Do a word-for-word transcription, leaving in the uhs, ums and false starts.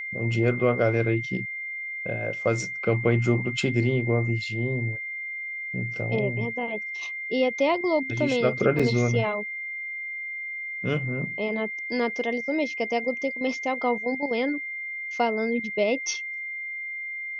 É um dinheiro de uma galera aí que é, faz campanha de jogo do Tigrinho, igual a Virgínia. É Então, verdade. E até a Globo a gente também tem naturalizou, né? comercial. Uhum. É, nat- naturalizou mesmo, que até a Globo tem comercial Galvão Bueno falando de bet.